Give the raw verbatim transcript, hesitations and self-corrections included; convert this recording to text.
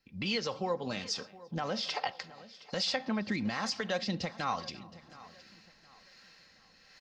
B is a horrible answer. Now let's check. Let's check number three, mass production technology.